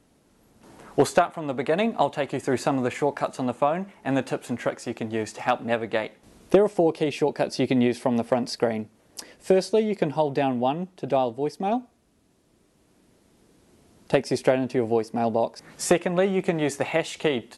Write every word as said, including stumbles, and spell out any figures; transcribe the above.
We'll start from the beginning. I'll take you through some of the shortcuts on the phone and the tips and tricks you can use to help navigate. There are four key shortcuts you can use from the front screen. Firstly, you can hold down one to dial voicemail. Takes you straight into your voicemail box. Secondly, you can use the hash key